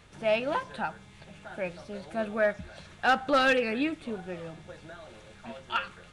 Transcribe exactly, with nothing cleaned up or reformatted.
say laptop, for instance, because we're uploading a YouTube video.